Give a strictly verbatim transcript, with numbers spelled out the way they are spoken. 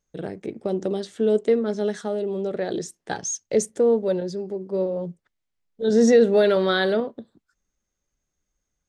Ra que cuanto más flote, más alejado del mundo real estás. Esto, bueno, es un poco, no sé si es bueno o malo.